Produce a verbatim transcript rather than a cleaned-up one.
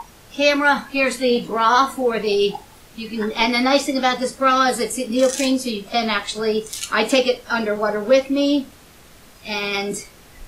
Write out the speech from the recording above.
camera. Here's the bra for the, you can, and the nice thing about this bra is it's neoprene, so you can actually, I take it underwater with me, and